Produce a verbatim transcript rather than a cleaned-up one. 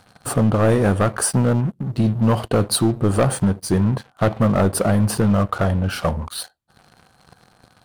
Von drei Erwachsenen, die noch dazu bewaffnet sind, hat man als Einzelner keine Chance.